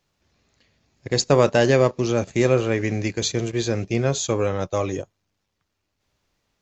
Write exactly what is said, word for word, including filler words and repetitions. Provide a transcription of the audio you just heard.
Aquesta batalla va posar fi a les reivindicacions bizantines sobre Anatòlia.